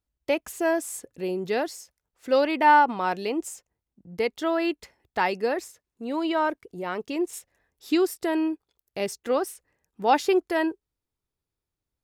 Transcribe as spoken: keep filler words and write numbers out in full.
Texas Rangers, Florida Marlins, Detroit Tigers, New York Yankees, Houston Astros, Washington